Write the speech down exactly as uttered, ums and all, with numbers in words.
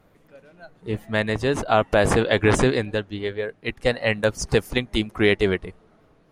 If managers are passive-aggressive in their behavior, it can end up stifling team creativity.